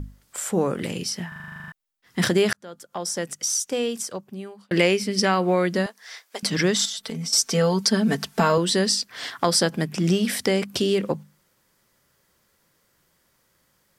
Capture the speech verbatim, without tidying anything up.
voorlezen. Een gedicht dat als het steeds opnieuw gelezen zou worden, met rust en stilte, met pauzes, als het met liefde keer op